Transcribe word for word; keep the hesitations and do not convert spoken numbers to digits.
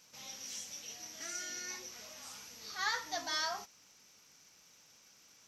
Um, how about